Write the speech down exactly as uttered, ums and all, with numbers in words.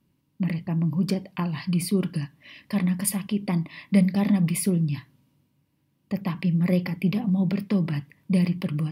Mereka menghujat Allah di surga karena kesakitan dan karena bisulnya. Tetapi mereka tidak mau bertobat dari perbuatan